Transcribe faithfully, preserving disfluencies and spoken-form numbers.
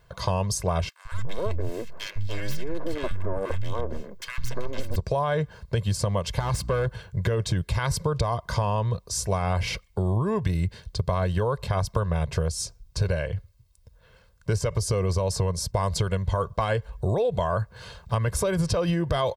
com slash apply. Thank you so much, Casper. Go to casper.com slash ruby to buy your Casper mattress today. This episode is also sponsored in part by Rollbar. I'm excited to tell you about